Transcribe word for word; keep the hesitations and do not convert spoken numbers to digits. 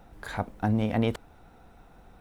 ครับอันนี้อันนี้